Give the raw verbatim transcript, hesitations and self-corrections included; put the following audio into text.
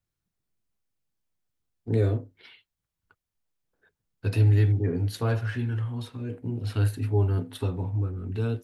Ja, seitdem leben wir in zwei verschiedenen Haushalten. Das heißt, ich wohne zwei Wochen bei meinem Dad,